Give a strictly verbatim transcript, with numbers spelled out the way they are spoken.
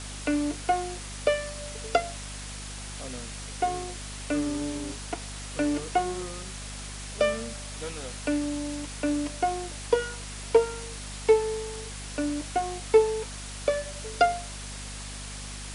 Oh no. No, no.